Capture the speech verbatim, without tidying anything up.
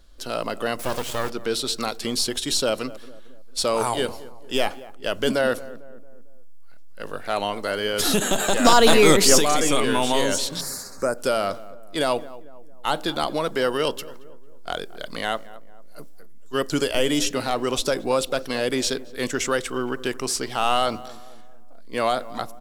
Uh, my grandfather started the business in nineteen sixty-seven. So, wow. you know, yeah, yeah, been there ever how long that is. Yeah. A lot of years. Yeah, a lot of years, almost. Yes. But, uh, you know, I did not want to be a realtor. I, I mean, I, I grew up through the eighties. You know how real estate was back in the eighties. It, interest rates were ridiculously high. And, you know, I, my